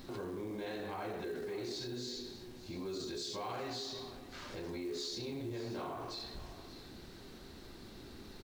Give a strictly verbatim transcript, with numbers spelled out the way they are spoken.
From whom men hide their faces, he was despised, and we esteemed him not.